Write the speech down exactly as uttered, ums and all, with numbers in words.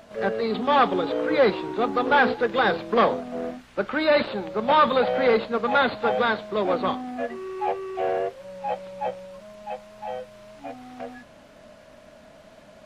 at these marvelous creations of the master glass blower. The creation, the marvelous creation of the master glass blower's art.